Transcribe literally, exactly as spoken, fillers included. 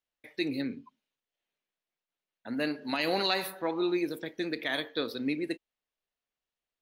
affecting him. And then my own life probably is affecting the characters, and maybe the